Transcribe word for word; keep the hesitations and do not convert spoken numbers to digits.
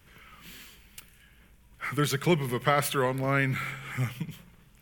There's a clip of a pastor online